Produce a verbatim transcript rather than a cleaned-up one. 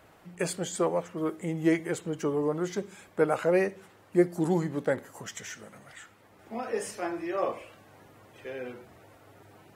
اسمش سابق بود، این یک اسم جداگانه بشه. بالاخره یک گروهی بودن که کشته شدن همشون. ما اسفندیار که